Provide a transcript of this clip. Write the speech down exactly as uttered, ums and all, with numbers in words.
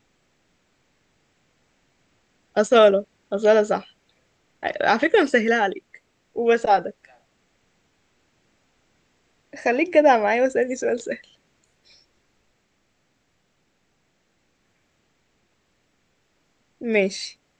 أصالة. أصالة صح. على فكرة مسهلة عليك وبساعدك. خليك جدع معايا واسألني سؤال سهل. ماشي.